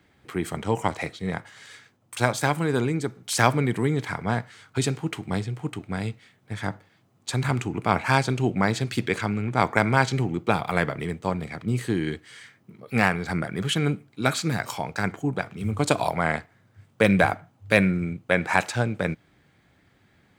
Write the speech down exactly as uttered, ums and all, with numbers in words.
prefrontal cortex เนี่ย self monitoring จะ self monitoring จะถามว่าเฮ้ยฉันพูดถูกไหมฉันพูดถูกไหมนะครับฉันทำถูกหรือเปล่าถ้าฉันถูกไหมฉันผิดไปคำนึงหรือเปล่า grammar ฉันถูกหรือเปล่าอะไรแบบนี้เป็นต้นนะครับนี่คืองานจะทำแบบนี้เพราะฉะนั้นลักษณะของการพูดแบบนี้มันก็จะออกมาเป็นแบบเป็นเป็น pattern เป็น